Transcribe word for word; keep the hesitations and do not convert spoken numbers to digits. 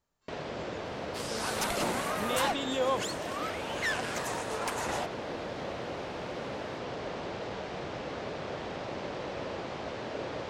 Мебелев!